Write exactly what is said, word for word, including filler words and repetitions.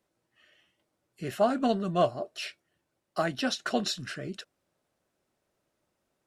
If I'm on the march, I just concentrate